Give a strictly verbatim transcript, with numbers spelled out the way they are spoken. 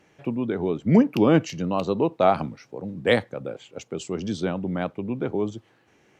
método de Rose. Muito antes de nós adotarmos, foram décadas as pessoas dizendo o método de Rose